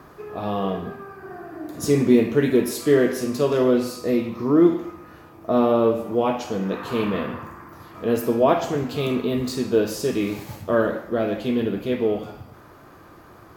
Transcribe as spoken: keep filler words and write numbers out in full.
um, seemed to be in pretty good spirits until there was a group of watchmen that came in. And as the watchmen came into the city, or rather came into the cable